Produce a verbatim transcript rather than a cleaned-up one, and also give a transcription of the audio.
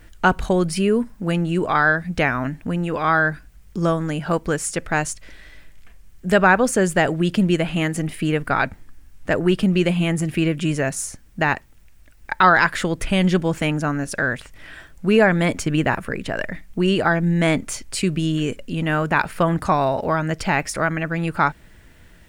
upholds you when you are down, when you are lonely, hopeless, depressed. The Bible says that we can be the hands and feet of God, that we can be the hands and feet of Jesus, that are actual tangible things on this earth. We are meant to be that for each other. We are meant to be, you know, that phone call or on the text or I'm going to bring you coffee.